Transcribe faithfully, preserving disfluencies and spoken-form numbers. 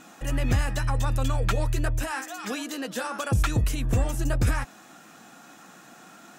And they mad that I'd rather not walk in the pack. Weed in the jar, but I still keep rolls in the pack.